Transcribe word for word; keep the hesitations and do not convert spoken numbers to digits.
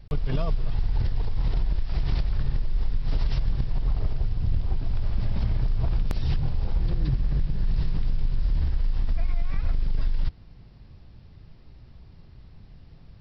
Fue pelado por ahí.